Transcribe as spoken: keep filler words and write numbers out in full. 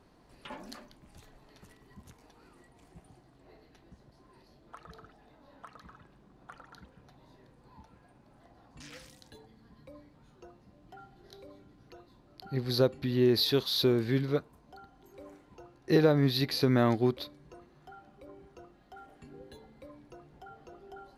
Et vous appuyez sur ce vulve et la musique se met en route.